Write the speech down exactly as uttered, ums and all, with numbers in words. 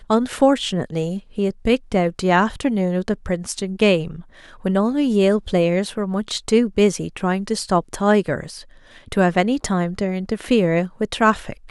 Unfortunately, he had picked out the afternoon of the Princeton game, when all the Yale players were much too busy trying to stop Tigers to have any time to interfere with traffic.